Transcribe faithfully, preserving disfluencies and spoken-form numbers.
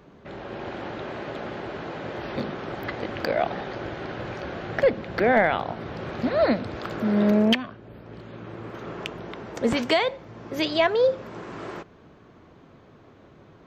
Good girl. Good girl. Mm. Is it good? Is it yummy?